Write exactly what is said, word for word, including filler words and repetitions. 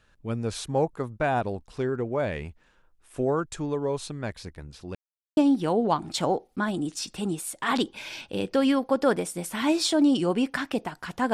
When the smoke of battle cleared away, four Tularosa Mexicans lay有網球、毎日テニスあり、えー、ということをですね、最初に呼びかけた方が